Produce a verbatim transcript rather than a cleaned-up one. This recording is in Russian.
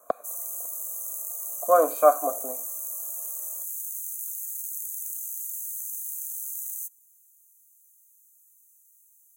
Конь шахматный.